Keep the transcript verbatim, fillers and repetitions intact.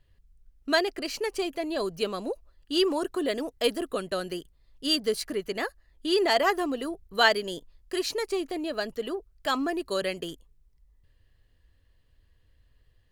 మన కృష్ణ చైతన్య ఉద్యమము ఈ మూర్ఖులను ఎదుర్కొంటోంది. ఈ దుష్కృతిన ఈ నరాధములు వారిని కృష్ణ చైతన్య వంతులు కమ్మని కోరండి.